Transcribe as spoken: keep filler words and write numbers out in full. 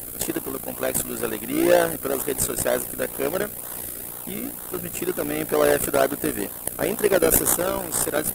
transmitida pelo Complexo Luz e Alegria e pelas redes sociais aqui da Câmara e transmitida também pela F W T V. A íntegra da sessão será